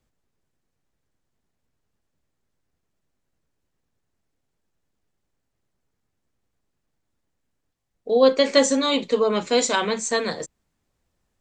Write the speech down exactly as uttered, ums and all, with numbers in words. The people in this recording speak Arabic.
هو التالتة ثانوي بتبقى ما فيهاش اعمال سنة.